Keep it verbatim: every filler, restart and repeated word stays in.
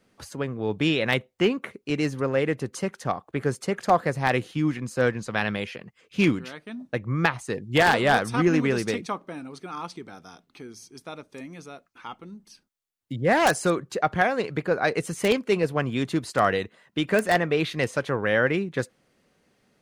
swing will be. And I think it is related to TikTok because TikTok has had a huge insurgence of animation. Huge. You reckon? Like massive. Yeah, yeah. What's really, really big. TikTok ban. I was going to ask you about that because is that a thing? Has that happened? Yeah, so t- apparently, because I, it's the same thing as when YouTube started, because animation is such a rarity, just